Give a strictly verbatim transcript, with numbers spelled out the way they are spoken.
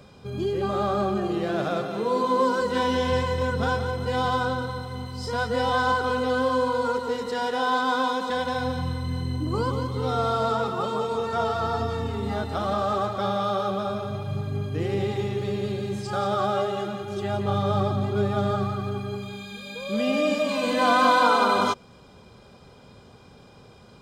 इमाम यह पूजयेत भक्त्या सव्याप्नोति चराचरं भुक्त्वा भोगान् यथा कामः देवी सा यज्ञमाप्नुयात् मीरा।